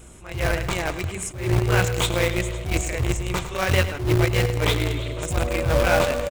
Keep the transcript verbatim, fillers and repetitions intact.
Моя родня, выкинь свои маски, свои листки, сходи с ними в туалет, нам не понять твои лирики, посмотри на брата.